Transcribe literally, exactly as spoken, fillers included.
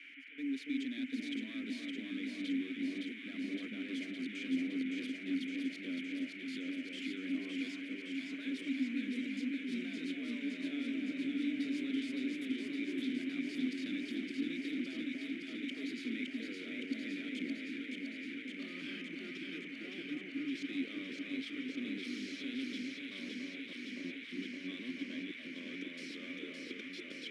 Giving the speech in Athens tomorrow to Storm Mason's movies took down more about his consumption more than just his his uh, cheer in office. Last week, he mentioned that as well. Uh, he named his legislative communicators in the House and the Senate. Does anything about uh, the choices he makes uh, stand out to you? You see, uh, Vice President of the Senate, uh, McDonough, uh, that's, uh, that's